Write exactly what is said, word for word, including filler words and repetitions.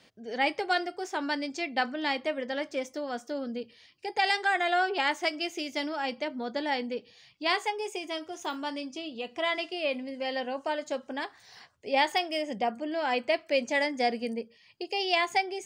రైతు బంధుకు సంబంధించి డబ్బులను అయితే విడుదల చేస్తూ వస్తూ ఉంది. ఇక తెలంగాణలో యాసంగి సీజను అయితే మొదలైంది. యాసంగి సీజన్కు సంబంధించి ఎకరానికి ఎనిమిది వేల రూపాయల చొప్పున యాసంగి డబ్బులను అయితే పెంచడం జరిగింది. ఇక ఈ యాసంగి